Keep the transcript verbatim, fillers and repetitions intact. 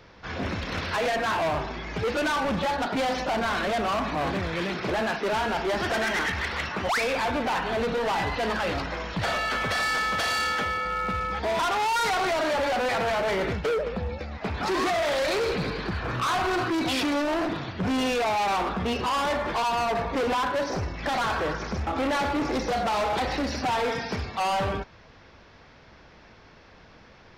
Ayan na, oh. Ito na ang hudyat na fiesta na. Ayan, oh. oh. Wala na, tira na, fiesta na nga. Okay, ano ba? Nalituwan. Saan na kayo? Aroy! Aroy! Aroy! Aroy! Aroy! Aroy! Aroy! Today, I will teach you the, uh, the art of Pilates Karates. Pilates is about exercise on